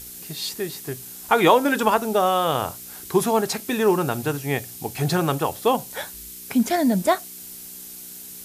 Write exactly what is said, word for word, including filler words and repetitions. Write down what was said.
이렇게 시들시들. 아, 연애를 좀 하든가. 도서관에 책 빌리러 오는 남자들 중에 뭐 괜찮은 남자 없어? 괜찮은 남자?